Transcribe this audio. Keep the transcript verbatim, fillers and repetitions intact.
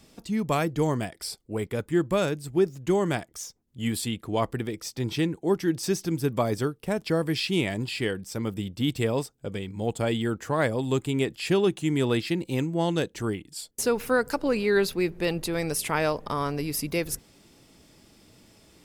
Brought to you by Dormex. Wake up your buds with Dormex. U C Cooperative Extension Orchard Systems Advisor Kat Jarvis-Sheehan shared some of the details of a multi-year trial looking at chill accumulation in walnut trees. So for a couple of years, we've been doing this trial on the U C Davis